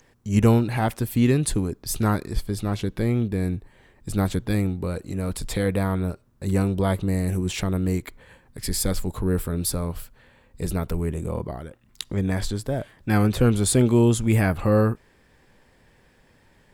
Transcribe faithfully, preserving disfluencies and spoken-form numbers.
you don't have to feed into it. It's not, if it's not your thing, then it's not your thing. But, you know, to tear down a, a young black man who was trying to make a successful career for himself is not the way to go about it. And that's just that. Now, in terms of singles, we have Her.